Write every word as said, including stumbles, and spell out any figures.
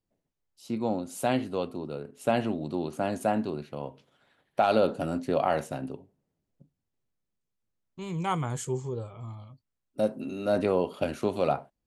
西贡三十多度的，三十五度、三十三度的时候，大乐可能只有二十三度，嗯，那蛮舒服的，嗯。那那就很舒服了。